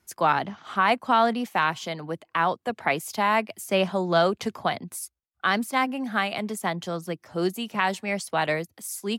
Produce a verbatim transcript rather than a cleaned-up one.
Squad, high quality fashion without the price tag. Say hello to Quince. I'm snagging high-end essentials like cozy cashmere sweaters, sleek